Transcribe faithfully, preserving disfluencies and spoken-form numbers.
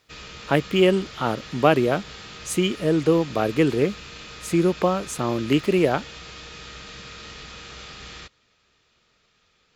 IPL ᱟᱨ ᱵᱟᱨᱭᱟ ᱥᱤᱹᱮᱞ ᱫᱚ ᱵᱟᱨᱜᱮᱞ ᱨᱮ ᱥᱤᱨᱳᱯᱟ ᱥᱟᱣ ᱞᱤᱜᱽ ᱨᱮᱭᱟᱜ